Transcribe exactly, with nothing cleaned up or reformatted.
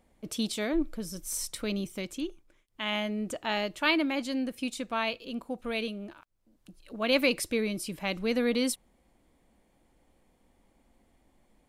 a teacher because it's twenty thirty, and uh, try and imagine the future by incorporating whatever experience you've had, whether it is